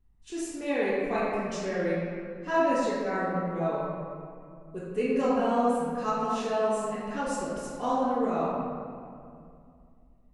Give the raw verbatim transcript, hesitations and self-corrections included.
Just Mary, quite contrary. How does your garden grow? With dingle bells and cockle shells and cowslips all in a row.